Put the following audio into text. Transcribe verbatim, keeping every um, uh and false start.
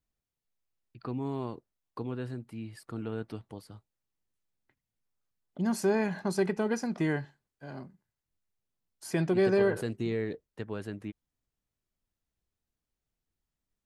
¿Y cómo, cómo te sentís con lo de tu esposa? Y no sé, no sé qué tengo que sentir. Eh, siento Y que te puedes de, sentir, te puedes sentir